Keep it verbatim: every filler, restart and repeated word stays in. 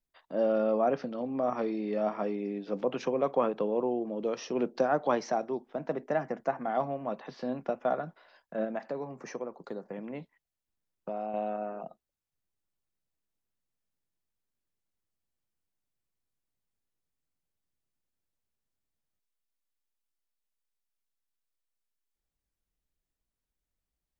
آه، وعارف ان هم هي هيظبطوا شغلك وهيطوروا موضوع الشغل بتاعك وهيساعدوك، فانت بالتالي هترتاح معاهم وهتحس ان انت فعلا آه، محتاجهم في شغلك وكده، فاهمني؟ ف